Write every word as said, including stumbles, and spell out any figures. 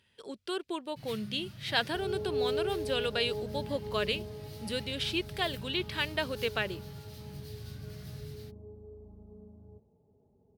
উত্তর পূর্ব কোণটি সাধারণত মনোরম জলবায়ু উপভোগ করে, যদিও শীতকালগুলি ঠান্ডা হতে পারে।